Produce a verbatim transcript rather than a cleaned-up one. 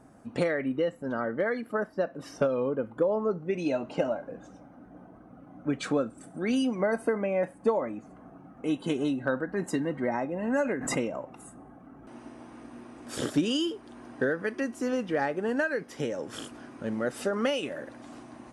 parody this in our very first episode of Golem Video Killers, which was Three Mercer Mayer Stories, aka Herbert the Timid Dragon and Other Tales. See? Herbert the Timid Dragon and Other Tales by Mercer Mayer.